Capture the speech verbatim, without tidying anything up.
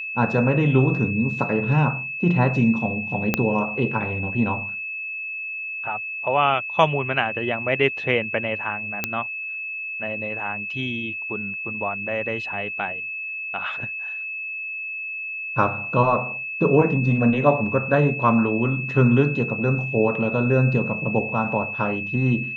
อาจจะไม่ได้รู้ถึงศักยภาพที่แท้จริงของของไอตัว เอ ไอ เนาะพี่เนาะครับเพราะว่าข้อมูลมันอาจจะยังไม่ได้เทรนไปในทางนั้นเนาะในในทางที่คุณคุณบอลได้ได้ใช้ไปอ่า ครับก็โอ้ยจริงๆวันนี้ก็ผมก็ได้ความรู้เชิงลึกเกี่ยวกับเรื่องโค้ดแล้วก็เรื่องเกี่ยวกับระบบความปลอดภัยที่